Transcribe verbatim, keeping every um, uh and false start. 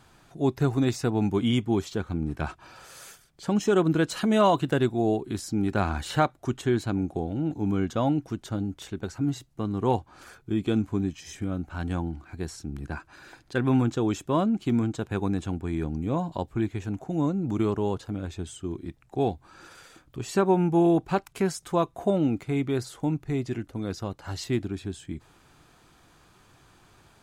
오태훈의 시사본부 이 부 시작합니다. 청취자 여러분들의 참여 기다리고 있습니다. 샵 구칠삼공 우물정 구칠삼공 번으로 의견 보내주시면 반영하겠습니다. 짧은 문자 오십 원, 긴 문자 백 원의 정보 이용료, 어플리케이션 콩은 무료로 참여하실 수 있고 또 시사본부 팟캐스트와 콩 케이비에스 홈페이지를 통해서 다시 들으실 수 있고